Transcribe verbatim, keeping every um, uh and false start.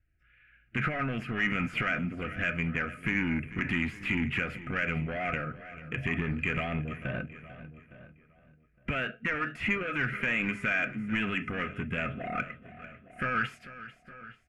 The Cardinals were even threatened with having their food reduced to just bread and water if they didn't get on with it. But there were two other things that really broke the deadlock. First,